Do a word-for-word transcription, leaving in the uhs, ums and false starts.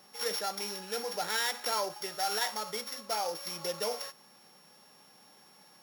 Fresh, I mean lemons behind coffins. I like my bitches bossy, but don't